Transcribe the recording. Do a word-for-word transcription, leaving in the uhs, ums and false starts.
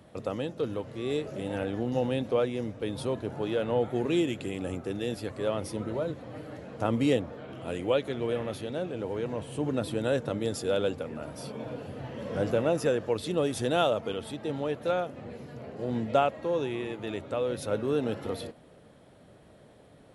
Lo que en algún momento alguien pensó que podía no ocurrir y que las intendencias quedaban siempre igual, también, al igual que el gobierno nacional, en los gobiernos subnacionales también se da la alternancia. La alternancia de por sí no dice nada, pero sí te muestra un dato de, del estado de salud de nuestro sistema.